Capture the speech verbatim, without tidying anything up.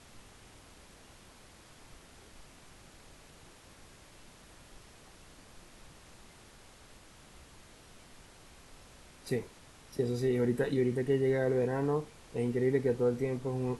Sí, sí, eso sí, y ahorita, y ahorita que llega el verano, es increíble que todo el tiempo es un,